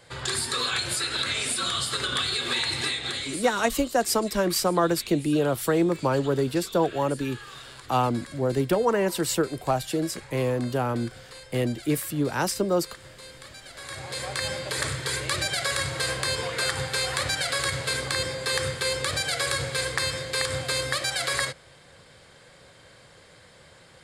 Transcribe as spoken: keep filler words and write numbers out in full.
Yeah, I think that sometimes some artists can be in a frame of mind where they just don't want to be, um, where they don't want to answer certain questions, and um, and if you ask them those.